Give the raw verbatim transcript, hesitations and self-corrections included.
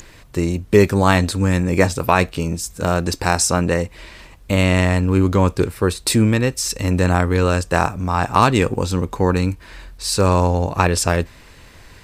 the big Lions win against the Vikings uh, this past Sunday. And we were going through the first two minutes, and then I realized that my audio wasn't recording, so I decided